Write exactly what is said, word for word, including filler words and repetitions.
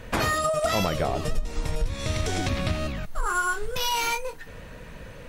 Oh my god. Aw, man.